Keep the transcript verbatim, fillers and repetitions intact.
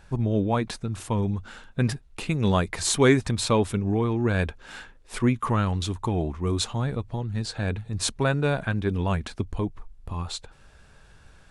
more white than foam, and, king-like, swathed himself in royal red. Three crowns of gold rose high upon his head. In splendour and in light the Pope passed.